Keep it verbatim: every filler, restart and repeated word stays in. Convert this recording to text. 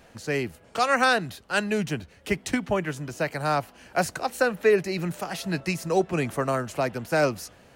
save. Conor Hand and Nugent kicked two pointers in the second half as Scotstoun failed to even fashion a decent opening for an orange flag themselves.